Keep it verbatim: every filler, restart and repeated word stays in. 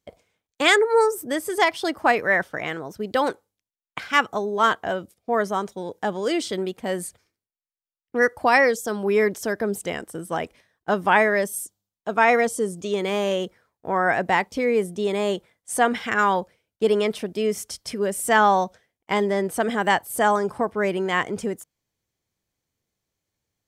Animals, this is actually quite rare for animals. We don't have a lot of horizontal evolution because it requires some weird circumstances, like a virus, a virus's D N A or a bacteria's D N A somehow getting introduced to a cell and then somehow that cell incorporating that into its